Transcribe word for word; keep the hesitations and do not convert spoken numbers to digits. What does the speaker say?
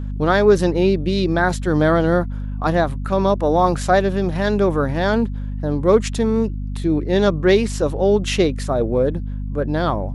When I was an A B master mariner, I'd have come up alongside of him hand over hand and broached him to in a brace of old shakes, I would, but now